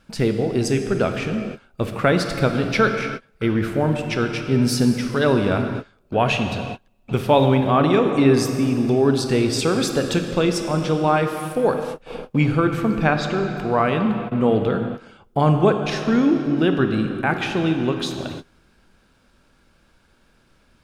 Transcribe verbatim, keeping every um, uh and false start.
Table is a production of Christ Covenant Church, a Reformed church in Centralia, Washington. The following audio is the Lord's Day service that took place on July fourth. We heard from Pastor Brian Nolder on what true liberty actually looks like.